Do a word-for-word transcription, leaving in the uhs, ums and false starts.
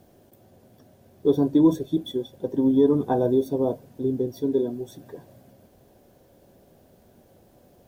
Los antiguos egipcios atribuyeron a la diosa Bat la invención de la música.